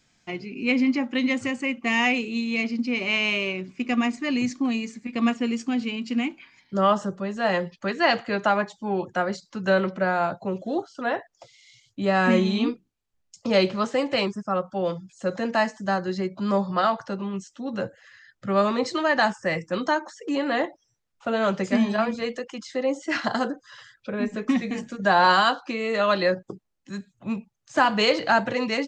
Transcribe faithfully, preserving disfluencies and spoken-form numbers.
E a gente aprende a se aceitar e a gente é, fica mais feliz com isso, fica mais feliz com a gente, né? Nossa, pois é. Pois é, porque eu tava, tipo, tava estudando pra concurso, né? E aí, Sim, e aí que você entende, você fala, pô, se eu tentar estudar do jeito normal que todo mundo estuda, provavelmente não vai dar certo. Eu não tava conseguindo, né? Falei, não, tem que arranjar um sim. jeito aqui diferenciado pra ver se eu consigo estudar, porque, olha, saber aprender